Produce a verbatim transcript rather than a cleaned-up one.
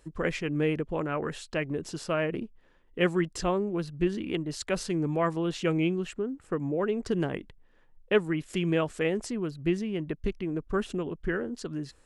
impression made upon our stagnant society. Every tongue was busy in discussing the marvelous young Englishman from morning to night. Every female fancy was busy in depicting the personal appearance of this